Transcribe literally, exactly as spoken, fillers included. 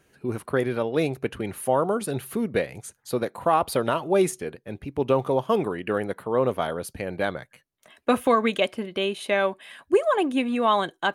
who have created a link between farmers and food banks so that crops are not wasted and people don't go hungry during the coronavirus pandemic. Before we get to today's show, we want to give you all an update